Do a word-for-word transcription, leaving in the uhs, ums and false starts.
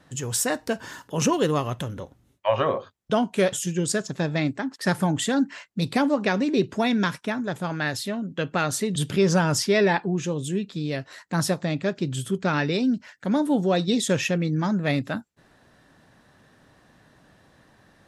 Studio sept. Bonjour, Édouard Rotondo. Bonjour. Donc, Studio sept, ça fait vingt ans que ça fonctionne, mais quand vous regardez les points marquants de la formation, de passer du présentiel à aujourd'hui, qui, dans certains cas, qui est du tout en ligne, comment vous voyez ce cheminement de vingt ans?